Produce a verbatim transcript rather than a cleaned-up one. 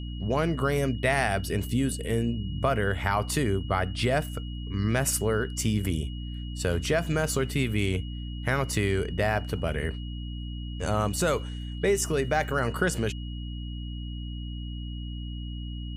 One gram dabs infused in butter how to by Jeff Messler T V. So Jeff Messler T V, how to dab to butter. Um, so basically back around Christmas,